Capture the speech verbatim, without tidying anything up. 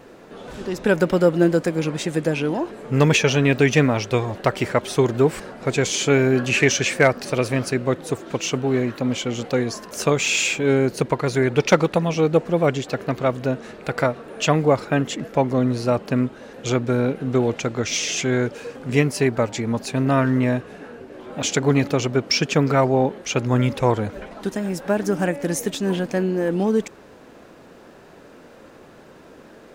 To jest prawdopodobne do tego, żeby się wydarzyło? No myślę, że nie dojdziemy aż do takich absurdów, chociaż dzisiejszy świat coraz więcej bodźców potrzebuje i to myślę, że to jest coś, co pokazuje, do czego to może doprowadzić tak naprawdę. Taka ciągła chęć i pogoń za tym, żeby było czegoś więcej, bardziej emocjonalnie, a szczególnie to, żeby przyciągało przed monitory. Tutaj jest bardzo charakterystyczne, że ten młody